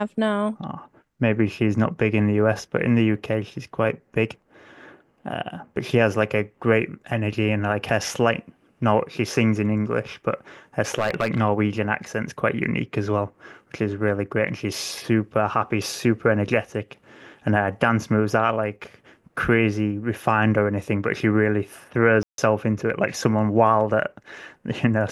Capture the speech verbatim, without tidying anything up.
have now. Oh, maybe she's not big in the U S, but in the U K she's quite big. Uh, but she has like a great energy and like her slight no, she sings in English, but her slight like Norwegian accent's quite unique as well, which is really great. And she's super happy, super energetic, and her dance moves aren't like crazy refined or anything, but she really throws herself into it like someone wild at, you know,